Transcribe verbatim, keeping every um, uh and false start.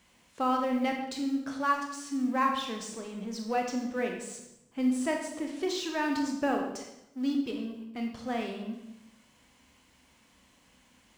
Father Neptune clasps him rapturously in his wet embrace, and sets the fish around his boat, leaping and playing.